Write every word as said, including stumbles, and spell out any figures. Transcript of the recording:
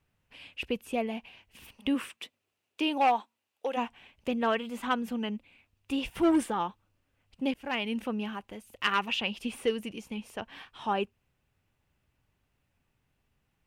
spezielle Duftdinger. Oder wenn Leute das haben, so einen Diffuser. Eine Freundin von mir hat das. Ah, wahrscheinlich die Susi, die ist nicht so heute.